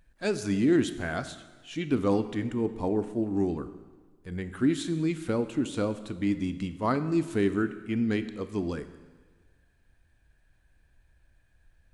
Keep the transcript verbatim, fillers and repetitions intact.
As the years passed, she developed into a powerful ruler, and increasingly felt herself to be the divinely favored inmate of the lake.